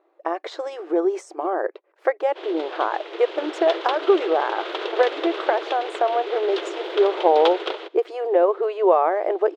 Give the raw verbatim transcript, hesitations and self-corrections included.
Actually really smart. Forget being hot. Get them to ugly laugh. Ready to crush on someone who makes you feel whole? If you know who you are and what